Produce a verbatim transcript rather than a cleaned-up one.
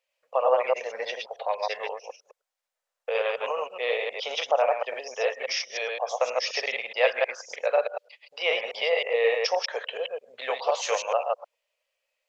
paraları getirebilecek potansiyeli olur. Ee, bunun e, ikinci parametremiz de üç, e, pastanın üçte biri diğer bir kısmıyla da diyelim ki e, çok kötü bir lokasyonda